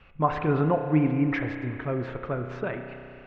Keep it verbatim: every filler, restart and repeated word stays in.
Musculars are not really interested in clothes for clothes' sake.